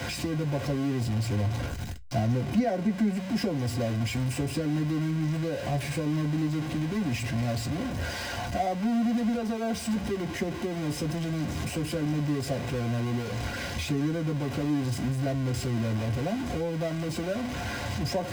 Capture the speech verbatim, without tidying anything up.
siteye de bakabiliriz mesela. Yani bir yerde gözükmüş olması lazım. Şimdi sosyal medyanın yüzü de hafif alınabilecek gibi değil iş dünyasında. Aa, bu gibi de biraz araştırıp böyle köklerine, satıcının sosyal medya hesaplarına, böyle şeylere de bakabiliriz, izlenme sayılarına falan. Oradan mesela ufak